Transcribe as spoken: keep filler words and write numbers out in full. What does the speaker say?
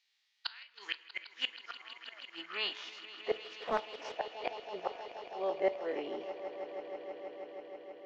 Reach this point of mobility.